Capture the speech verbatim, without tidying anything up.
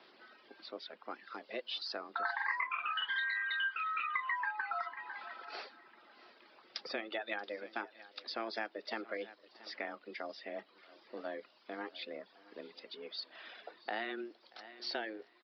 It's also quite high pitched, so I'll just... So you get the idea with that. So I also have the temporary scale controls here, although they're actually of limited use. Um, so